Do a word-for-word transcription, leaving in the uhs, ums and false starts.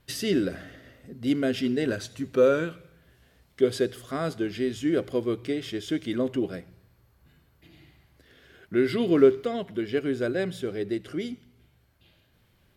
Difficile d'imaginer la stupeur que cette phrase de Jésus a provoquée chez ceux qui l'entouraient. Le jour où le temple de Jérusalem serait détruit,